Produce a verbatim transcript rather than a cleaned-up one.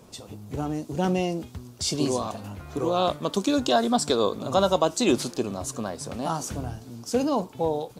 裏面裏面シリーズみたいなフロア、まあ、時々ありますけど、うん、なかなかバッチリ映ってるのは少ないですよね。あ少ない、うん、それでもこ